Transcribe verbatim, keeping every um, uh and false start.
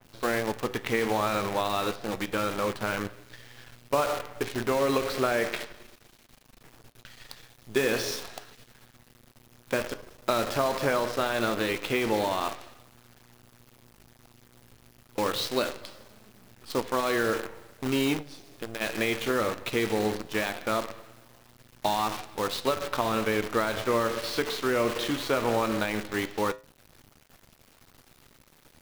spring, we'll put the cable on, and voila, this thing will be done in no time. But if your door looks like this, that's a telltale sign of a cable off or slipped. So for all your needs in that nature of cables jacked up, off, or slipped, call Innovative Garage Door, six three zero, two seven one, nine three four.